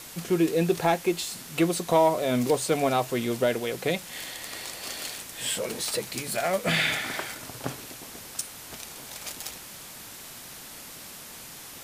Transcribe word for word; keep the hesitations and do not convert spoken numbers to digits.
included in the package, give us a call and we'll send one out for you right away, okay? So let's take these out.